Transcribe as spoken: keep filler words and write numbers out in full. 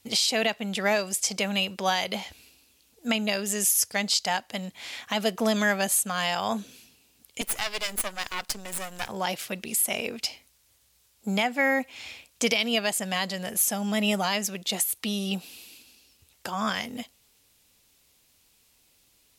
showed up in droves to donate blood. My nose is scrunched up and I have a glimmer of a smile. It's evidence of my optimism that life would be saved. Never did any of us imagine that so many lives would just be gone.